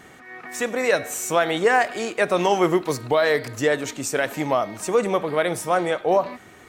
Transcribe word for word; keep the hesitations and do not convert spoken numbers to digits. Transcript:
Всем привет! С вами я, и это новый выпуск баек дядюшки Серафима. Сегодня мы поговорим с вами о